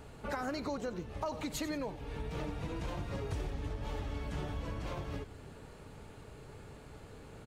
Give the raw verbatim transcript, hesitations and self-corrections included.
कहानी कहते आउ किछि भी नुह